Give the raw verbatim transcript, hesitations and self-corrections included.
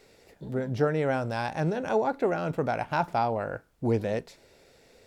mm-hmm. journey around that. And then I walked around for about a half hour with it.